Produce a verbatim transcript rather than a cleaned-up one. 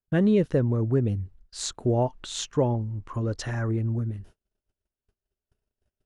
Many of them were women, squat, strong, proletarian women.